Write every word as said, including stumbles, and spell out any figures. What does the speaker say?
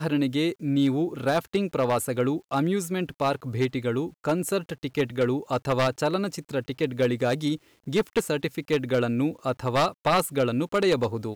ಉದಾಹರಣೆಗೆ, ನೀವು rafting ಪ್ರವಾಸಗಳು, amusement park ಭೇಟಿಗಳು, concert ಟಿಕೆಟ್ಗಳು ಅಥವಾ ಚಲನಚಿತ್ರ ಟಿಕೆಟ್ಗಳಿಗಾಗಿ ಗಿಫ್ಟ್ ಸರ್ಟಿಫಿಕೇಟ್ಗಳನ್ನು ಅಥವಾ ಪಾಸ್ಗಳನ್ನು ಪಡೆಯಬಹುದು.